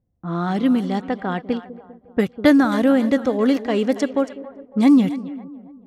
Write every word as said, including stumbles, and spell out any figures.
ആരുമില്ലാത്ത കാട്ടിൽ പെട്ടെന്ന് ആരോ എന്റെ തോളിൽ കൈവച്ചപ്പോൾ ഞാൻ ഞെട്ടി.